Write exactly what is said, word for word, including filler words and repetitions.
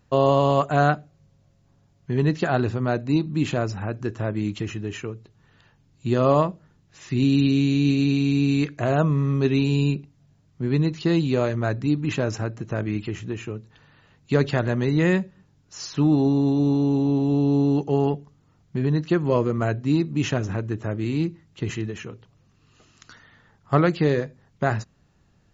میبینید که الف مدی بیش از حد طبیعی کشیده شد. یا فی امری، میبینید که یا مدی بیش از حد طبیعی کشیده شد. یا کلمه سوء، میبینید که واو مدی بیش از حد طبیعی کشیده شد. حالا که بحث